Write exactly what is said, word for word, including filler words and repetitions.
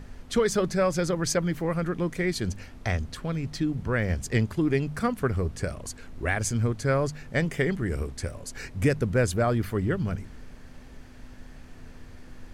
Choice Hotels has over seventy-four hundred locations and twenty-two brands, including Comfort Hotels, Radisson Hotels, and Cambria Hotels. Get the best value for your money.